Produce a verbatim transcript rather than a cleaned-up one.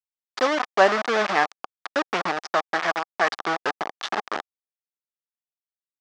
Philip fled into the house, cursing himself for having tried to do so cheaply.